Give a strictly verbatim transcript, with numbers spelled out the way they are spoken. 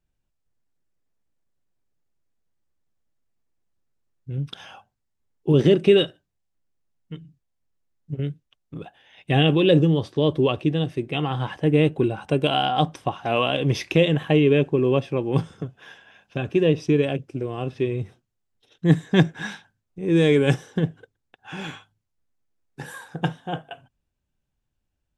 مم. وغير كده. مم. يعني انا بقول لك دي مواصلات، واكيد انا في الجامعه هحتاج اكل، هحتاج اطفح، مش كائن حي باكل وبشرب و... فاكيد هيشتري اكل وما اعرفش ايه. ايه ده يا جدعان؟